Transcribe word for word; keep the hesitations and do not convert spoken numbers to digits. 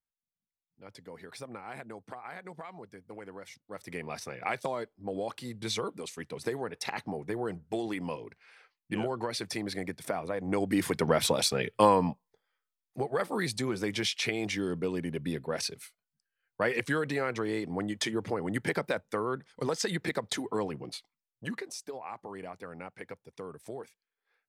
not to go here because I'm not. I had no pro I had no problem with the, the way the ref ref the game last night. I thought Milwaukee deserved those free throws. They were in attack mode. They were in bully mode. The yeah. more aggressive team is going to get the fouls. I had no beef with the refs last night. Um, what referees do is they just change your ability to be aggressive, right? If you're a DeAndre Ayton, when you to your point, when you pick up that third, or let's say you pick up two early ones, you can still operate out there and not pick up the third or fourth.